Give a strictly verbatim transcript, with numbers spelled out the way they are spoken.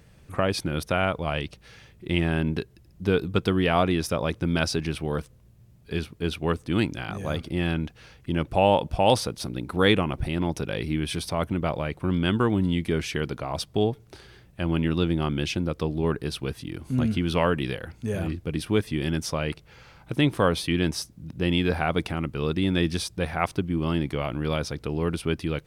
Christ knows that, like, and the but the reality is that like the message is worth is is worth doing that. Yeah. Like, and you know, Paul Paul said something great on a panel today. He was just talking about like, remember when you go share the gospel and when you're living on mission, that the Lord is with you. Mm. Like he was already there, yeah. But, he, but he's with you. And it's like, I think for our students, they need to have accountability, and they just, they have to be willing to go out and realize like the Lord is with you. Like